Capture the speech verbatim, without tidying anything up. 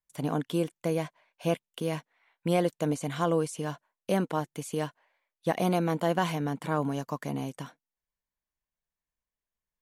Ne on kilttejä, herkkiä, miellyttämisen haluisia, empaattisia ja enemmän tai vähemmän traumoja kokeneita.